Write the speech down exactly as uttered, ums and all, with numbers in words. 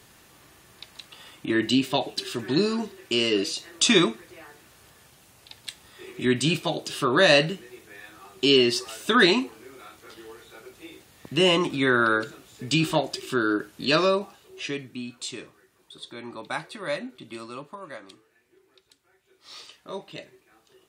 Your default for blue is two. Your default for red is three. Then your default for yellow should be two. So let's go ahead and go back to red to do a little programming. Okay.